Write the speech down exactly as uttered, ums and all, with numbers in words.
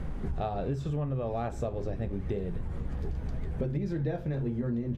Uh, this was one of the last levels I think we did. But these are definitely your ninja.